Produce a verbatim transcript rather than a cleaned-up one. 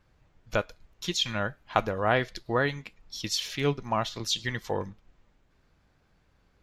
That Kitchener had arrived wearing his field marshal's uniform.